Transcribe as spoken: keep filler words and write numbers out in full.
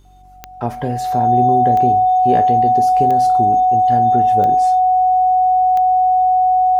After his family moved again, he attended the Skinner School in Tunbridge Wells.